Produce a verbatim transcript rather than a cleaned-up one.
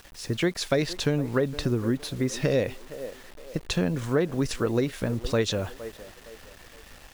Cedric's face turned red to the roots of his hair. It turned red with relief and pleasure.